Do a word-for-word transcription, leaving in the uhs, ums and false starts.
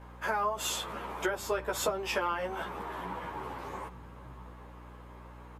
house, dressed like a sunshine.